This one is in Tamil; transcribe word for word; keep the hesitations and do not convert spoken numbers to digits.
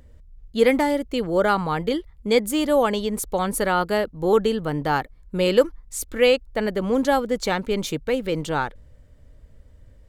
இரண்டாயிரத்து ஓராம் ஆண்டில் நெட்ஜிரோ அணியின் ஸ்பான்சராக போர்டில் வந்தார், மேலும் ஸ்ப்ரேக் தனது மூன்றாவது சாம்பியன்ஷிப்பை வென்றார்.